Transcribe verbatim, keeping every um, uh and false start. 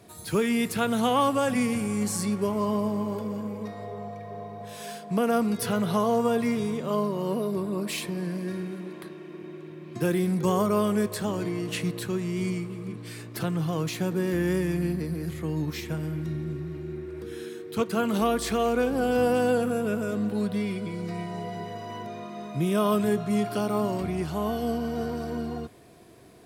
تویی تنها ولی زیبا، منم تنها ولی عاشق. در این باران تاریکی تویی تنها شب روشن. تو تنها چاره‌ام بودی میان بیقراری ها.